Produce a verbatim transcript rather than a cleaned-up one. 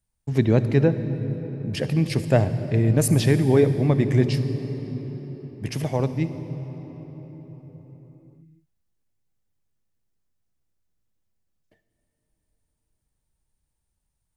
فيديوهات كده، مش اكيد انت شفتها، إيه، ناس مشاهير وهي وهما بيجلتشوا. بتشوف الحوارات دي؟